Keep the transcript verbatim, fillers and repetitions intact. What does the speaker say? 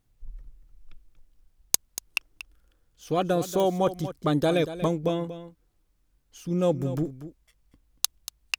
Suadang so motik panjalek bang bang suna bubu.